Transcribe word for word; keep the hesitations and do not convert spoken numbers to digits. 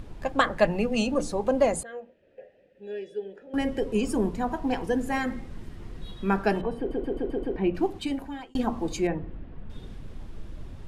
Các bạn cần lưu ý một số vấn đề sau. Người dùng không nên tự ý dùng theo các mẹo dân gian, mà cần có sự, sự, sự, sự, sự thầy thuốc chuyên khoa y học cổ truyền.